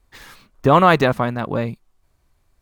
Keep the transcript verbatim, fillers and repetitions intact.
Don't identify in that way.